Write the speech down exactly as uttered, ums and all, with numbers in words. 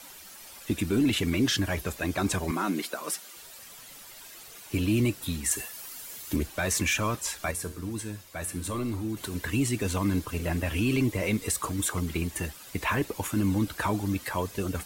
Für gewöhnliche Menschen reicht das ein ganzer Roman nicht aus. Helene Giese, die mit weißen Shorts, weißer Bluse, weißem Sonnenhut und riesiger Sonnenbrille an der Reling der M S Kungsholm lehnte, mit halboffenem Mund Kaugummi kaute und auf